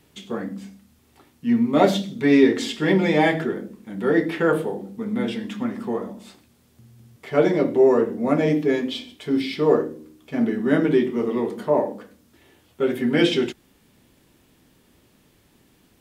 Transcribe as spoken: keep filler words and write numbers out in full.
strength. You must be extremely accurate and very careful when measuring twenty coils. Cutting a board one eighth inch too short can be remedied with a little caulk, but if you miss your